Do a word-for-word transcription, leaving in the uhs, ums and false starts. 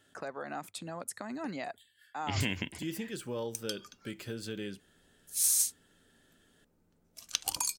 clever enough to know what's going on yet. Um, do you think as well that because it is